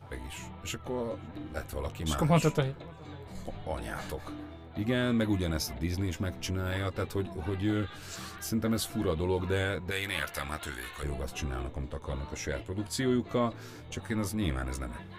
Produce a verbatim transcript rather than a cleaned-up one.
Meg is. És akkor lett valaki és más. És akkor mondtad, hogy... Anyátok. Igen, meg ugyanezt a Disney is megcsinálja, tehát hogy, hogy szerintem ez fura dolog, de, de én értem, hát ővék a jog, azt csinálnak, amit akarnak a saját produkciójukkal, csak én az nyilván ez nem